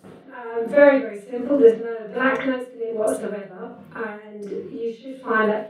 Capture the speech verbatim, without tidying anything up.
Uh, very, very simple. There's no black notes in it whatsoever, and you should find that